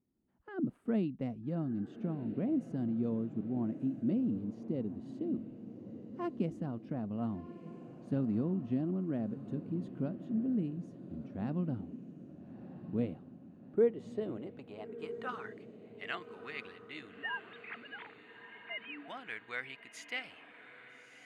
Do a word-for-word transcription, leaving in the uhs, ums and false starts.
I'm afraid that young and strong grandson of yours would want to eat me instead of the soup. I guess I'll travel on." So the old gentleman rabbit took his crutch and valise and traveled on. Well, pretty soon it began to get dark, and Uncle Wiggily Doo wondered where he could stay.